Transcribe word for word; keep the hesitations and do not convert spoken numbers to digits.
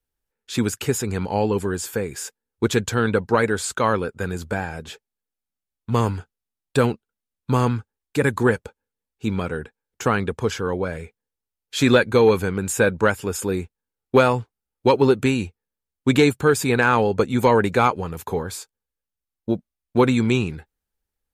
She was kissing him all over his face, which had turned a brighter scarlet than his badge. "Mum, don't, Mum, get a grip," he muttered, trying to push her away. She let go of him and said breathlessly, "Well, what will it be? We gave Percy an owl, but you've already got one, of course." "W- what do you mean?"